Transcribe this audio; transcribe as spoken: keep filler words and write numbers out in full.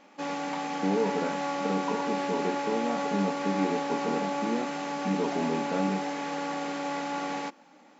Su obra recoge sobre toda una serie de fotografías y documentales